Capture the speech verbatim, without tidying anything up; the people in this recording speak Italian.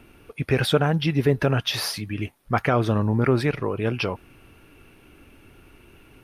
I personaggi diventano accessibili, ma causano numerosi errori al gioco.